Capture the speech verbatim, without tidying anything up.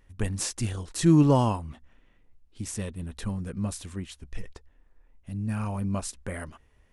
"You've been still too long," he said in a tone that must have reached the pit, "and now I must bear my